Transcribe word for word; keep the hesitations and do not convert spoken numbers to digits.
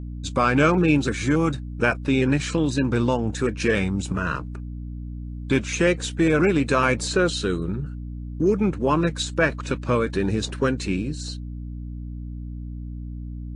is by no means assured that the initials in belong to a James map. Did Shakespeare really die so soon? Wouldn't one expect a poet in his twenties?